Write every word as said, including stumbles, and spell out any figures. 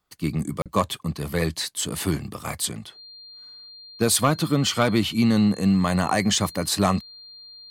gegenüber Gott und der Welt zu erfüllen bereit sind. Des Weiteren schreibe ich Ihnen in meiner Eigenschaft als Land